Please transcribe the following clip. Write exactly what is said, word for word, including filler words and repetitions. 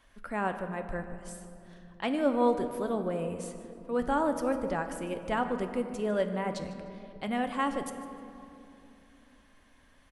a crowd for my purpose. I knew of old its little ways, for with all its orthodoxy it dabbled a good deal in magic, and I would have its